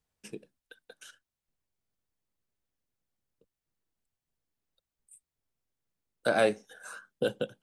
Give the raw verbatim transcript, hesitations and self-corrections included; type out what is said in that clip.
اي.